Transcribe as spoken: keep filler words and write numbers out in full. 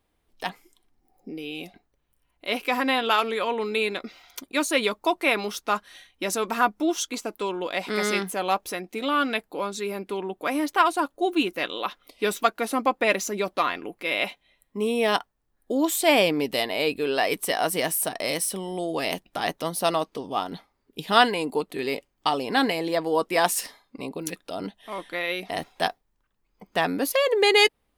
Niin. Ehkä hänellä oli ollut niin, jos ei ole kokemusta, ja se on vähän puskista tullut ehkä mm. sit se lapsen tilanne, kun on siihen tullut, kun eihän sitä osaa kuvitella, jos vaikka se on paperissa jotain lukee. Niin, ja useimmiten ei kyllä itse asiassa edes lueta, että on sanottu vaan ihan niin kuin yli Alina neljävuotias, niin kuin nyt on. Okei. Okay. Että tämmöiseen menee.